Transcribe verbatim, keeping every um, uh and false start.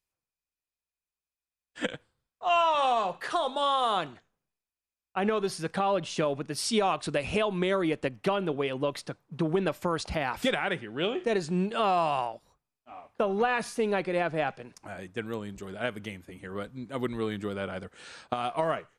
Oh, come on! I know this is a college show, but the Seahawks with a Hail Mary at the gun the way it looks to, to win the first half. Get out of here, really? That is, no. Oh, the last thing I could have happen. I didn't really enjoy that. I have a game thing here, but I wouldn't really enjoy that either. Uh, all right.